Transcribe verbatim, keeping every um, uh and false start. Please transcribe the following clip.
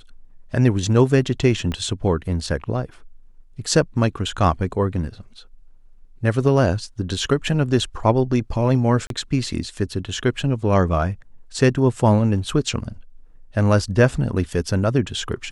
and there was no vegetation to support insect life, except microscopic organisms. Nevertheless, the description of this probably polymorphic species fits a description of larvae said to have fallen in Switzerland, and less definitely fits another description